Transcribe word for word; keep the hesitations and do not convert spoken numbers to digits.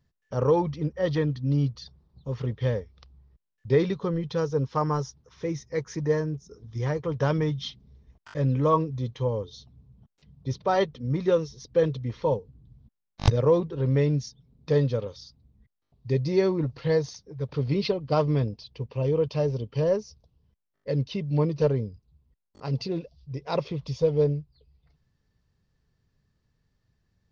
a road in urgent need of repair. Daily commuters and farmers face accidents, vehicle damage, and long detours. Despite millions spent before, the road remains dangerous. The D A will press the provincial government to prioritize repairs and keep monitoring until the R fifty-seven